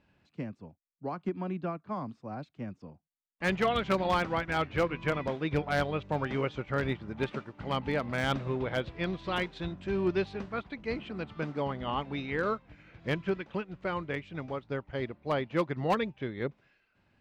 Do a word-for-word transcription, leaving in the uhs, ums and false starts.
Cancel. rocketmoney.com slash cancel. And joining us on the line right now, Joe DeGenova, legal analyst, former U S attorney to the District of Columbia, a man who has insights into this investigation that's been going on. We hear into the Clinton Foundation and what's their pay to play. Joe, good morning to you.